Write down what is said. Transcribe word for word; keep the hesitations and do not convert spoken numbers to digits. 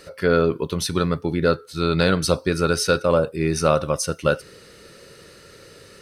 tak o tom si budeme povídat nejenom za pět, za deset, ale i za dvacet let.